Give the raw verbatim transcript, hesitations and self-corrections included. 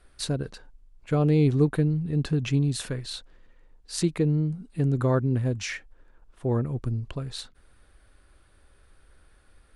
said it, Johnny lookin' into Jeannie's face, seekin' in the garden hedge for an open place.